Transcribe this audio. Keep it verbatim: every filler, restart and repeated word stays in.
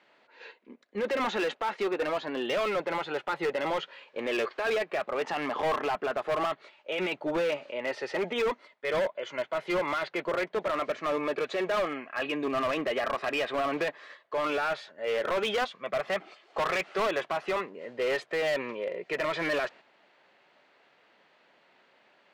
No tenemos el espacio que tenemos en el León, no tenemos el espacio que tenemos en el Octavia, que aprovechan mejor la plataforma M Q B en ese sentido, pero es un espacio más que correcto para una persona de un metro ochenta, un, alguien de uno noventa ya rozaría seguramente con las eh, rodillas. Me parece correcto el espacio de este eh, que tenemos en el